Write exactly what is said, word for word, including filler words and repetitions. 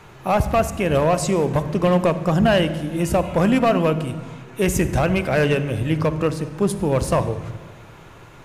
आसपास के रहवासियों भक्तगणों का कहना है कि ऐसा पहली बार हुआ कि ऐसे धार्मिक आयोजन में हेलीकॉप्टर से पुष्प वर्षा हो।